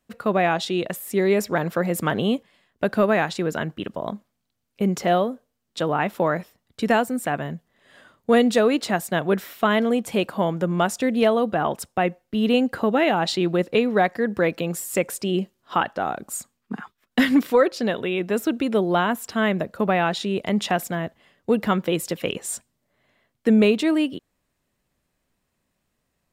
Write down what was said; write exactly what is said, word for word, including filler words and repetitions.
Kobayashi a serious run for his money, but Kobayashi was unbeatable. Until July fourth, two thousand seven, when Joey Chestnut would finally take home the mustard yellow belt by beating Kobayashi with a record-breaking sixty hot dogs. Wow. Unfortunately, this would be the last time that Kobayashi and Chestnut would come face to face. The Major League